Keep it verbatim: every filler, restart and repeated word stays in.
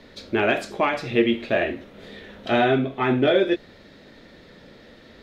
Now that's quite a heavy claim. Um, I know that